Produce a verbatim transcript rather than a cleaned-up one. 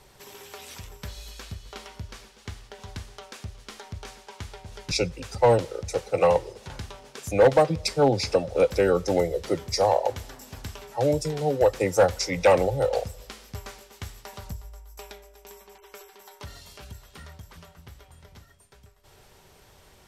Should be kinder to Konami. If nobody tells them that they are doing a good job, how will they know what they've actually done well?